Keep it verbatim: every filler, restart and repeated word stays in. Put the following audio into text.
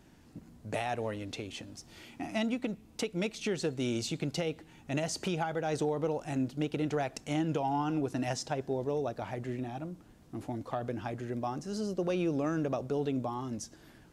bad orientations. And you can take mixtures of these. You can take an S p hybridized orbital and make it interact end-on with an S-type orbital, like a hydrogen atom, and form carbon-hydrogen bonds. This is the way you learned about building bonds